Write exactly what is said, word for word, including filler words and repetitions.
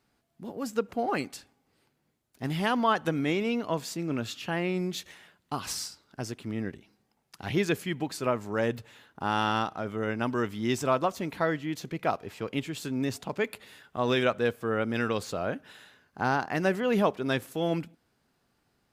What was the point? And how might the meaning of singleness change us as a community? Uh, here's a few books that I've read uh, over a number of years that I'd love to encourage you to pick up. If you're interested in this topic, I'll leave it up there for a minute or so. Uh, and they've really helped, and they've formed